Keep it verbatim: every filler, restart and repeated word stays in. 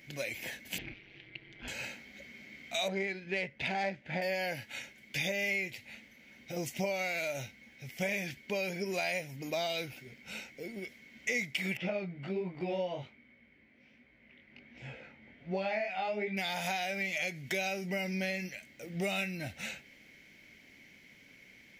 like, okay, the taxpayer paid for a Facebook Live blog. It could tell Google, why are we not having a government-run